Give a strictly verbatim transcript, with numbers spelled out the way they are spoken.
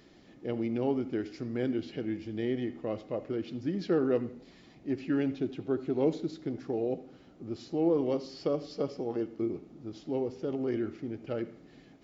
And we know that there's tremendous heterogeneity across populations. These are, um, if you're into tuberculosis control, the slow, the slow acetylator phenotype